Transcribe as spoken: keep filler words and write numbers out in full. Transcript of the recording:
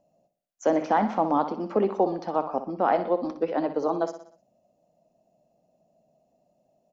Seine kleinformatigen, polychromen Terrakotten beeindrucken durch eine besonders